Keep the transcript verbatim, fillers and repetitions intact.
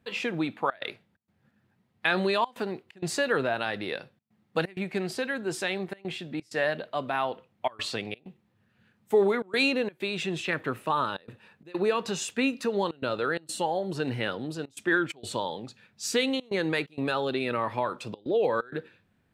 What should we pray? And we often consider that idea. But have you considered the same thing should be said about our singing? For we read in Ephesians chapter five that we ought to speak to one another in psalms and hymns and spiritual songs, singing and making melody in our heart to the Lord,